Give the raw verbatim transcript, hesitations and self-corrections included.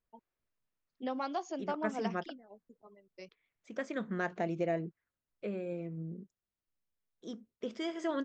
Nos mandó a y nos sentarnos a casi la nos mata. esquina, básicamente. Sí, casi nos mata, literal. Eh, y estoy desde ese momento